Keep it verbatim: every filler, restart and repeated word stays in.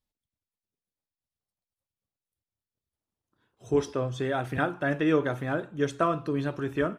Justo, sí, al final, también te digo que al final yo he estado en tu misma posición